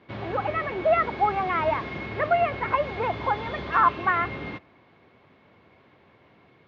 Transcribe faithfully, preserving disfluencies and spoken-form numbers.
ไอ้นั่นมันเที่ยกับกูยังไงอะแล้วมึงยังจะให้เด็กคนนี้มันออกมา